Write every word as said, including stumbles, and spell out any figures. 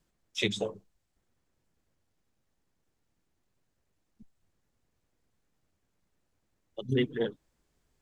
ठीक सर। ठीक है।